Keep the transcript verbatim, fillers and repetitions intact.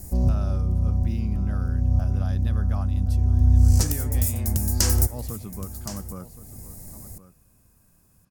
of, of being a nerd uh, that I had never gone into. Video games, all sorts of books, comic books.